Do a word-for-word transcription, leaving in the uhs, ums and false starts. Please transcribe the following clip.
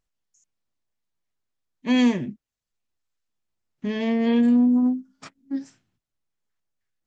うん。うーん。